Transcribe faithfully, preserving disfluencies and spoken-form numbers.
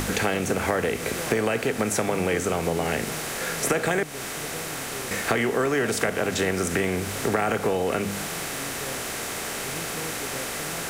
times and heartache. They like it when someone lays it on the line. So that kind of how you earlier described Etta James as being radical and